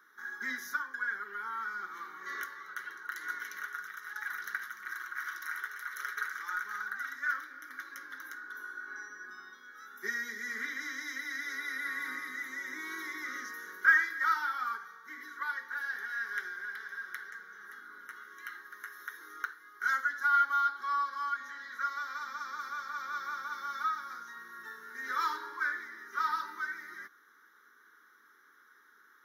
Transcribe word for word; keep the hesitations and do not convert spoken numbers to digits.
He's somewhere around. Time I need him. He's, thank God, he's right there. Every time I call on Jesus, he always, always.